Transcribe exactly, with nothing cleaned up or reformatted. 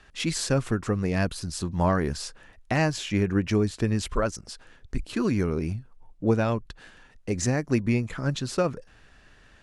She suffered from the absence of Marius, as she had rejoiced in his presence, peculiarly without exactly being conscious of it.